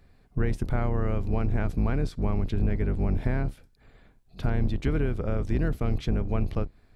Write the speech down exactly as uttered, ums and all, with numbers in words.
raised to the power of one half minus one, which is negative one half, times the derivative of the inner function of one plus